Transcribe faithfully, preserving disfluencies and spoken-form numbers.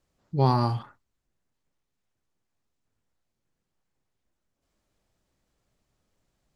哇，